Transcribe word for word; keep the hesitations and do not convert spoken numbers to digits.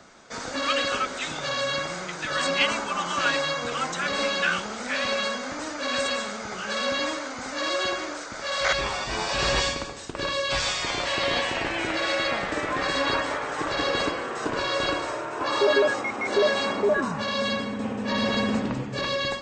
Running out of fuel. If there is anyone alive, contact me now, okay? This is